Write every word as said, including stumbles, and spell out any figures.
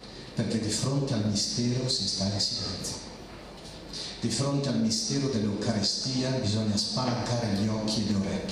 perché di fronte al mistero si sta in silenzio. Di fronte al mistero dell'Eucaristia bisogna spalancare gli occhi e le orecchie.